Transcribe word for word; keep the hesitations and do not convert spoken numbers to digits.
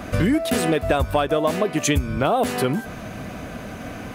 Büyük hizmetten faydalanmak için ne yaptım?